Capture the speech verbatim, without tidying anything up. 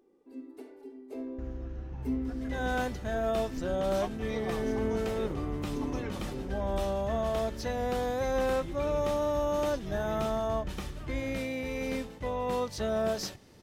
And helps anew, whatever now befalls us.